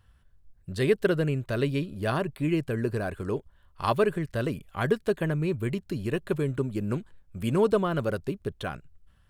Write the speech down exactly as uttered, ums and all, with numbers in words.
ஜெயத்ரதனின் தலையை யார் கீழே தள்ளுகிறார்களோ அவர்கள் தலை அடுத்த கணமே வெடித்து இறக்க வேண்டும் என்னும் வினோதமான வரத்தைப் பெற்றான்.